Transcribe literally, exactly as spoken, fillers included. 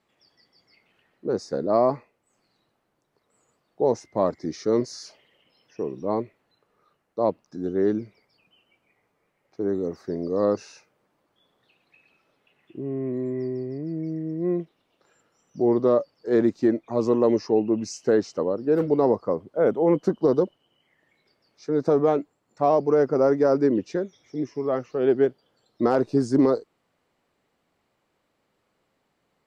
Mesela Ghost Partitions, şuradan Dub Drill, Trigger Finger, hmm. burada Eric'in hazırlamış olduğu bir stage de var. Gelin buna bakalım. Evet, onu tıkladım. Şimdi tabii ben ta buraya kadar geldiğim için şimdi şuradan şöyle bir merkezime